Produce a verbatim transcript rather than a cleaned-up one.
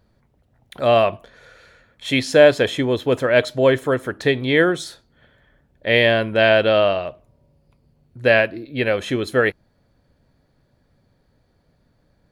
Uh, she says that she was with her ex-boyfriend for ten years, and that uh, that you know she was very